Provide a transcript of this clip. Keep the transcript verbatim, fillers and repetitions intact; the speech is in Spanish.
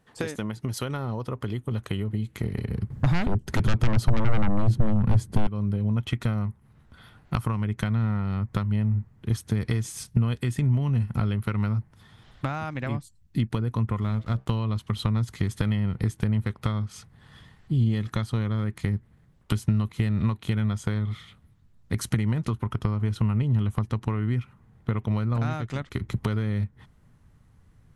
Sí. Este, me, me suena a otra película que yo vi que, que, que trata más o menos de lo mismo, este, donde una chica afroamericana también este, es, no, es inmune a la enfermedad. Ah, miramos. Y, y puede controlar a todas las personas que estén, en, estén infectadas. Y el caso era de que pues no quieren, no quieren hacer experimentos porque todavía es una niña, le falta por vivir. Pero como es la única ah, claro. que, que puede